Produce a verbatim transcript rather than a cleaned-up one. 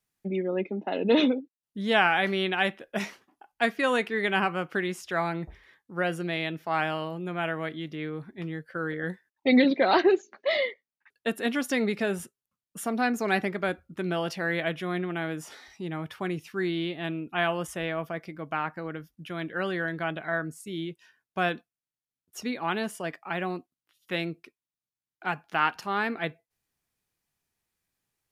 be really competitive. Yeah, I mean, I th- I feel like you're gonna have a pretty strong resume and file no matter what you do in your career. Fingers crossed. It's interesting because sometimes when I think about the military, I joined when I was, you know, twenty-three, and I always say, oh, if I could go back, I would have joined earlier and gone to R M C. But to be honest, like, I don't think at that time I